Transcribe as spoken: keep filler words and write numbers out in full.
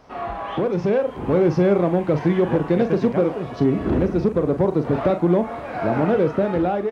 Puede ser, puede ser Ramón Castillo, porque en este super, sí, en este super deporte espectáculo, la moneda está en el aire.